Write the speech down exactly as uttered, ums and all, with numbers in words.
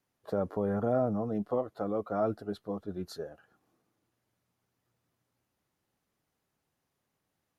Te appoiara non importa lo que alteres pote dicer.